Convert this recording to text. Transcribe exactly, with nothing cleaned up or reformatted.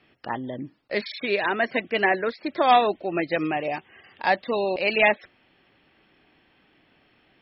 ቃለን እሺ አመሰግናለሁ እስቲ ተዋወቁ መጀመሪያ አቶ ኤልያስ